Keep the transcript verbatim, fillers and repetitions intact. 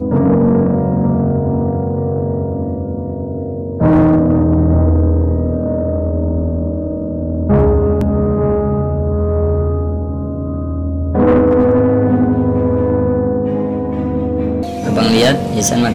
Abang lihat Jason